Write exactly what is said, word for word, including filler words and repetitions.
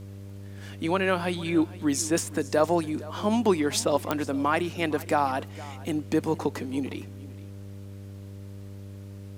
You want to know how you resist the devil? You humble yourself under the mighty hand of God in biblical community.